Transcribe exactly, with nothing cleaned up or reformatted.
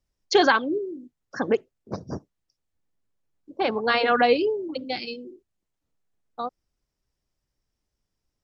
chưa dám khẳng định. Có thể một ngày nào đấy mình lại